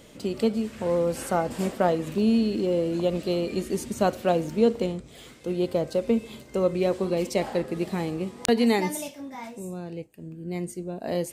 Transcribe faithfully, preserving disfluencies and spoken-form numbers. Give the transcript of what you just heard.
ठीक है जी। और साथ में फ्राइज़ भी, यानी कि इस इसके साथ फ्राइज़ भी होते हैं, तो ये केचप है। तो अभी आपको गाइस चेक करके दिखाएंगे। तो जी नैंसी, वालेकुम जी, नैंसी